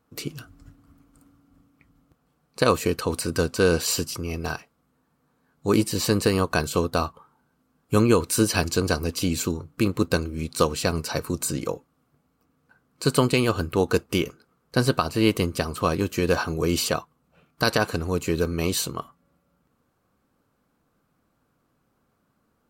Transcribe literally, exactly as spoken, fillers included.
题了。在我学投资的这十几年来，我一直深深有感受到，拥有资产增长的技术并不等于走向财富自由。这中间有很多个点，但是把这些点讲出来又觉得很微小，大家可能会觉得没什么。